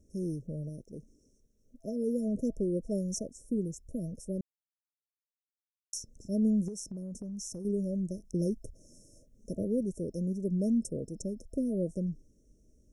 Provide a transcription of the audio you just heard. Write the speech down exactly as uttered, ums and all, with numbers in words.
he more likely. Our young couple were playing such foolish pranks, running, climbing this mountain, sailing on that lake, that I really thought they needed a mentor to take care of them.